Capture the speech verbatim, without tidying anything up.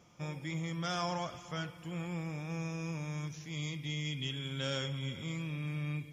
بهما رأفة في دين الله إن